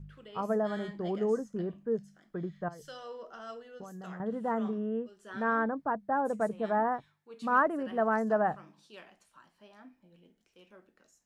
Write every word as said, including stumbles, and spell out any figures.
அவள் அவனை தோளோடு சேர்த்து பிடித்தாள். உன்ன மாதிரி தாண்டி நானும் பத்தாவது படிச்சவ, மாடி வீட்டுல வாழ்ந்தவ.